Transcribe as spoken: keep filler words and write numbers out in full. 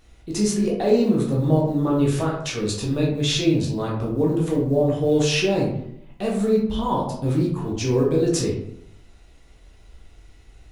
It is the aim of the modern manufacturers to make machines like the wonderful one-horse Shay, every part of equal durability.